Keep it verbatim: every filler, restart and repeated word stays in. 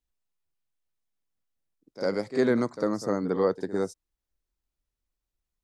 طب احكي لي نكتة مثلا دلوقتي كده.